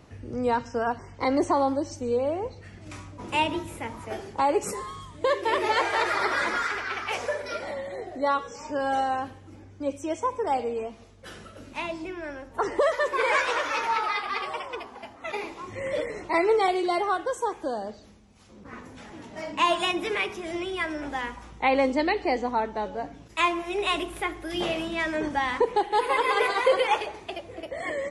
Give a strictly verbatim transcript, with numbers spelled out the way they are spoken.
Yaxşı. Əmin salonda işləyir? Ərik satır. Ərik satır. Yaxşı. Neçəyə satır əriyi? əlli manat. Əmin ərikləri harada satır? Əyləncə mərkəzinin yanında. Əyləncə mərkəzi haradadır? Əmimin ərik satdığı yerin yanında.